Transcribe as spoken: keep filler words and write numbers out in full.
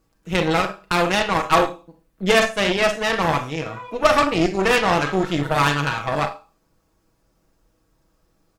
เห็นแล้วเอาแน่นอนเอา yes say yes แน่นอนงี้เหรอกูว่าเขาหนีกูแน่นอนแต่กูขี่ควายมาหาเขาอะ